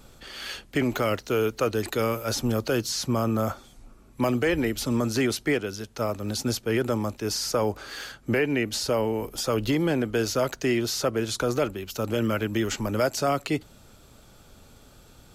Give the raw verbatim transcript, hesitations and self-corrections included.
Pirmkārt, tādēļ, ka esmu jau teicis, mana, mana bērnības un mana dzīves pieredze ir tāda, un es nespēju iedomāties savu bērnību, savu, savu ģimeni bez aktīvas sabiedriskās darbības. Tāda vienmēr ir bijuši mani vecāki.